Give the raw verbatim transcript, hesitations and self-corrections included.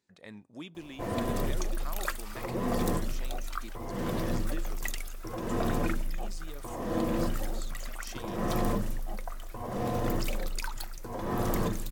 And we believe in a very powerful mechanism to change people's delivery, to make it easier for business to change.